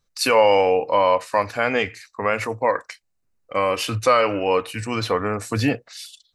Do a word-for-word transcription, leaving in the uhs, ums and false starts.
叫呃 Frontenac Provincial Park，呃是在我居住的小镇附近。